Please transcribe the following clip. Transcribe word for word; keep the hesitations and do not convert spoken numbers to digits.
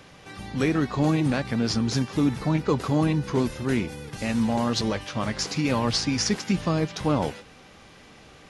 Later coin mechanisms include Coinco Coin Pro three, and Mars Electronics T R C sixty-five twelve.